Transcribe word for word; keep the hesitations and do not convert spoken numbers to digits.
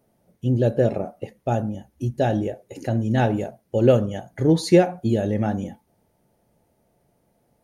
Inglaterra, España, Italia, Escandinavia, Polonia, Rusia y Alemania.